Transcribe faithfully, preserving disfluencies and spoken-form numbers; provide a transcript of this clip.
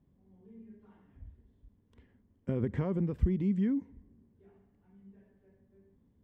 Uh, the curve in the three D view?